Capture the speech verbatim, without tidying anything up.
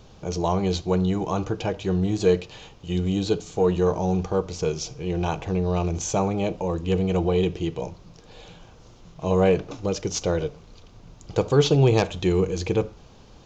As long as when you unprotect your music, you use it for your own purposes. You're not turning around and selling it or giving it away to people. All right, let's get started. The first thing we have to do is get a